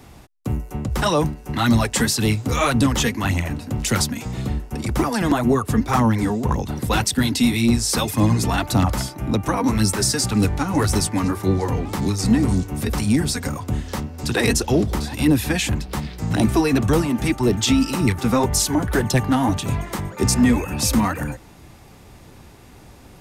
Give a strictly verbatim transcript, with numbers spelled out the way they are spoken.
Hello, I'm electricity. Uh, don't shake my hand, trust me. You probably know my work from powering your world. Flat screen T Vs, cell phones, laptops. The problem is the system that powers this wonderful world was new fifty years ago. Today it's old, inefficient. Thankfully, the brilliant people at G E have developed smart grid technology. It's newer, smarter.